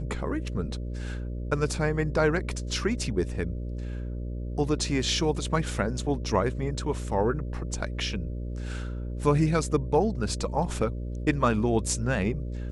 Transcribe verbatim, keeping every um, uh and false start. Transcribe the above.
encouragement, and that I am in direct treaty with him, or that he is sure that my friends will drive me into a foreign protection. For he has the boldness to offer, in my lord's name,